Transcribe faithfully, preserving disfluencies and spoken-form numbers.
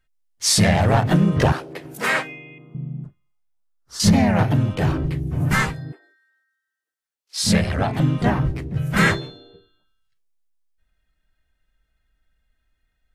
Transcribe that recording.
Sarah and Duck. Sarah and Duck. Sarah and Duck.